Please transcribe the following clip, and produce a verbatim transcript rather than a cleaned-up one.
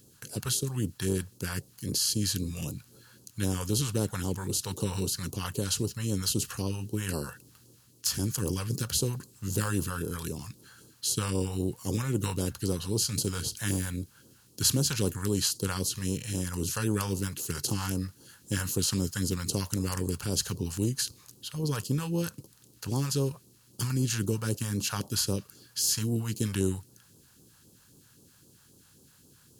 episode we did back in season one. Now, this was back when Albert was still co-hosting the podcast with me, and this was probably our tenth or eleventh episode, very, very early on. So I wanted to go back because I was listening to this, and this message like really stood out to me, and it was very relevant for the time and for some of the things I've been talking about over the past couple of weeks. So I was like, you know what, Delonzo, I'm going to need you to go back in, chop this up, see what we can do.